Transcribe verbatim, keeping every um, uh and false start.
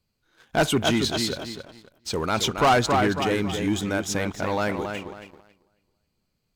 That's what That's Jesus what Jesus said. said. So we're not so surprised, surprised to hear James using that same kind of language. language.